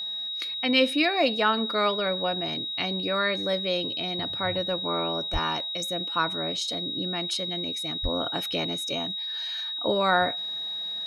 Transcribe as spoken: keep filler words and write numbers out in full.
And if you're a young girl or woman and you're living in a part of the world that is impoverished, and you mentioned an example, Afghanistan, or